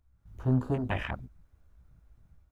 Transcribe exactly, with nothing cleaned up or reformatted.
เพิ่งขึ้นไปครับ